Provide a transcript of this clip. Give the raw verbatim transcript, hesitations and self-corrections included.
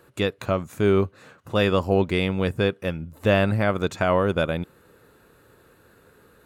get Kung Fu, play the whole game with it, and then have the tower that I